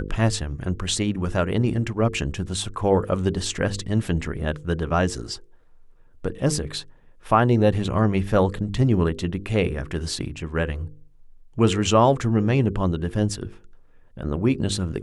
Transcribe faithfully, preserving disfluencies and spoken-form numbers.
pass him and proceed without any interruption to the succor of the distressed infantry at the Devizes. But Essex, finding that his army fell continually to decay after the siege of Reading, was resolved to remain upon the defensive, and the weakness of the